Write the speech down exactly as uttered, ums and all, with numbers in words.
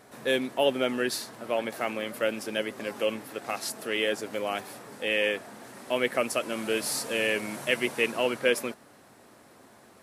Um, all the memories of all my family and friends and everything I've done for the past three years of my life. Uh, all my contact numbers, um, everything, all my personal